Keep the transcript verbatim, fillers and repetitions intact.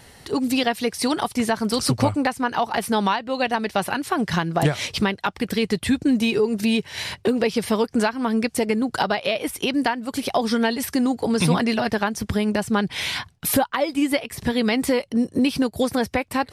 irgendwie Reflexion auf die Sachen so Super. Zu gucken, dass man auch als Normalbürger damit was anfangen kann. Weil ja. ich meine, abgedrehte Typen, die irgendwie irgendwelche verrückten Sachen machen, gibt's ja genug. Aber er ist eben dann wirklich auch Journalist genug, um es mhm. so an die Leute ranzubringen, dass man für all diese Experimente nicht nur großen Respekt hat